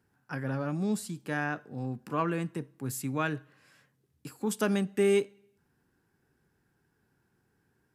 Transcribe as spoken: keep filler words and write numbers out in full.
a grabar música o probablemente pues igual, y justamente